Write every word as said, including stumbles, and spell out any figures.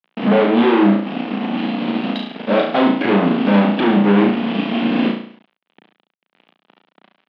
my new uh, eight pin uh, D B.